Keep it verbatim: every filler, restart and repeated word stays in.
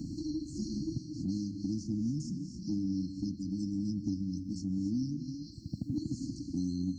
tres hermosos, que también momentos de una especie de vida.